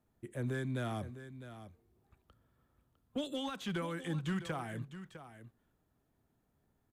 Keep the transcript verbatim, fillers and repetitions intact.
and then uh, and then uh, we'll we'll let you know we'll, we'll in, due know in due time.